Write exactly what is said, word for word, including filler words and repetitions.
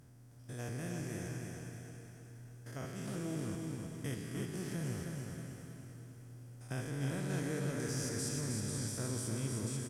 La neve, capítulo uno. El Club de Cano. Al terminar la Guerra de Secesión en los Estados Unidos,